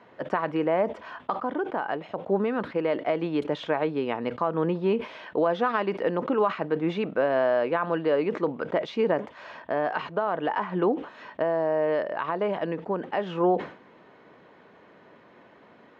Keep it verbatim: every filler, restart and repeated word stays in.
تعديلات أقرتها الحكومة من خلال آلية تشريعية يعني قانونية، وجعلت أنه كل واحد بده يجيب يعمل يطلب تأشيرة إحضار لأهله، عليه أنه يكون أجره